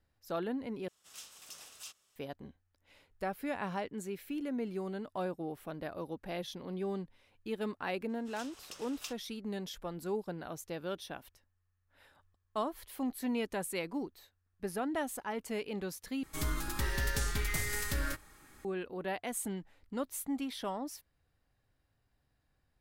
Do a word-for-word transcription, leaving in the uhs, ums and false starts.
sollen in ihre werden. Dafür erhalten sie viele Millionen Euro von der Europäischen Union, ihrem eigenen Land und verschiedenen Sponsoren aus der Wirtschaft. Oft funktioniert das sehr gut. Besonders alte Industrie- oder Essen nutzten die Chance,